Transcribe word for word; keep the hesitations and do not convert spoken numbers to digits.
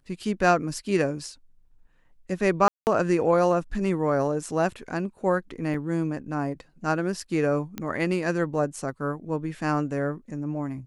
to keep out mosquitoes. If a bottle of the oil of pennyroyal is left uncorked in a room at night, not a mosquito nor any other bloodsucker will be found there in the morning.